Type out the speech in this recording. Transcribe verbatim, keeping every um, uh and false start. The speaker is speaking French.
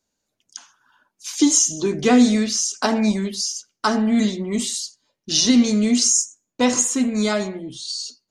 Fils de Gaius Annius Anulinus Geminus Persenianus.